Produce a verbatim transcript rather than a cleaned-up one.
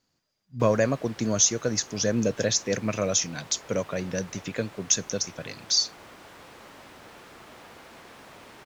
Veurem a continuació que disposem de tres termes relacionats, però que identifiquen conceptes diferents.